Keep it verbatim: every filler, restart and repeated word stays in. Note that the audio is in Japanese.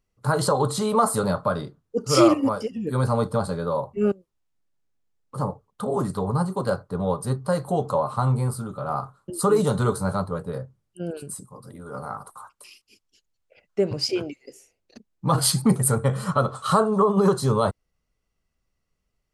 代謝落ちますよね、やっぱり。それは、落ちる、まあ、落ちる。嫁さんも言ってましたけど、うん。多分、当時と同じことやっても、絶対効果は半減するから、うん。それ以上に努力しなあかんって言われて、うん。きついこと言うよな、とかって。でも真理です。まあ、真理ですよね。あの、反論の余地のない